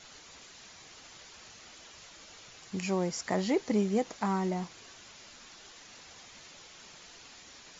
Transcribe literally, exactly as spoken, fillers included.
джой скажи привет аля